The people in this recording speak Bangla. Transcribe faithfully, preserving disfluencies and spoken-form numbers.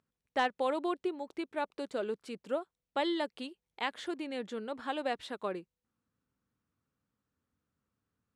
তার পরবর্তী মুক্তিপ্রাপ্ত চলচ্চিত্র 'পল্লক্কি' একশো দিনের জন্য ভাল ব্যবসা করে।